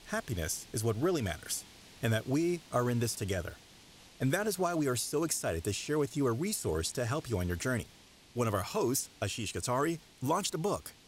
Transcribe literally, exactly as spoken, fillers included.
happiness is what really matters, and that we are in this together. And that is why we are so excited to share with you a resource to help you on your journey. One of our hosts, Ashish Kothari, launched a book